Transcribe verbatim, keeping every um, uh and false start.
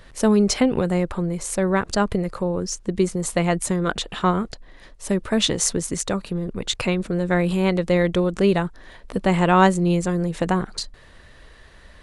So intent were they upon this, so wrapped up in the cause, the business they had so much at heart, so precious was this document which came from the very hand of their adored leader, that they had eyes and ears only for that.